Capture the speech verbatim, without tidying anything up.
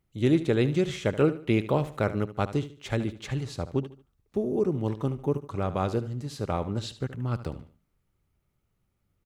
ییٚلہ challenger shuttle take of کرنہٕ پتہٕ چھلہِ چھلہِ سپُد، پوٗرٕ ملکن کوٚر خلابازن ہنٛدس راونس پیٹھ ماتم۔